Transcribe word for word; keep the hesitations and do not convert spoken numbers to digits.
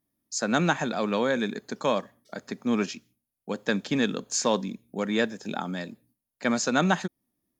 سنمنح الأولوية للابتكار التكنولوجي والتمكين الاقتصادي وريادة الأعمال، كما سنمنح